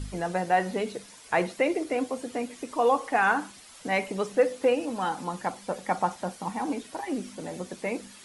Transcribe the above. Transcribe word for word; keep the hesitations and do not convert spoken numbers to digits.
E, na verdade, a gente, aí de tempo em tempo você tem que se colocar, né, que você tem uma, uma capacitação realmente para isso, né? Você tem